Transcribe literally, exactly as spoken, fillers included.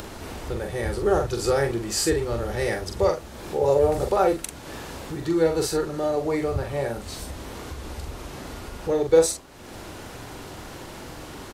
than the hands. We're not designed to be sitting on our hands, but while we're on the bike, we do have a certain amount of weight on the hands. One of the best